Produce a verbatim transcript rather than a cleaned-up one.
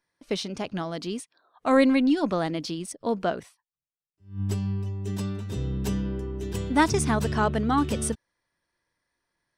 efficient technologies, or in renewable energies, or both. That is how the carbon markets